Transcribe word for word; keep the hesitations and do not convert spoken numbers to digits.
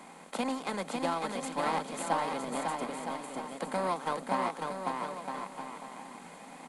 Kenny and the geologist were at his side in an instant. The girl held back.